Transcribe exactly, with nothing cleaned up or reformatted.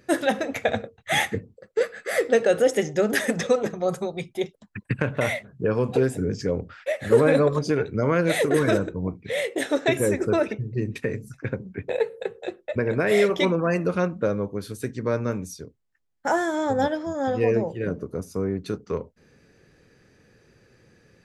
なんか、なんか私たちどんな、どんなものを見てる。いや、本当ですね。しかも、名前が面白い。名前がすごいなと思って。名前すごい。人体使って。なんか内容はこのマインドハンターのこう書籍版なんですよ。ああ、なるほど、なるほど。リアルキラーとかそういうちょっと